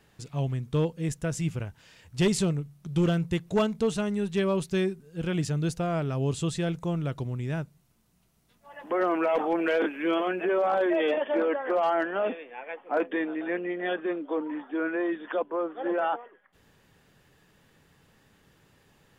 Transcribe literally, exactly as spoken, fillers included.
Aumentó esta cifra. Jason, ¿durante cuántos años lleva usted realizando esta labor social con la comunidad? Bueno, la fundación lleva dieciocho años atendiendo niñas en condiciones de discapacidad